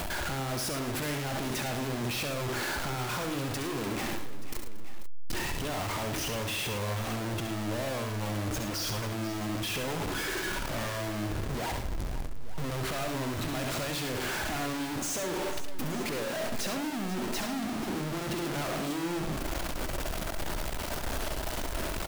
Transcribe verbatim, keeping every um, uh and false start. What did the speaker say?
Uh, so I'm very happy to have you on the show. Uh, how are you doing? Yeah, hi Flash. Uh, I'm doing well. Um, thanks for having me on the show. Um, yeah. No problem. My pleasure. Um, so, Luca, tell me, tell me one thing about you.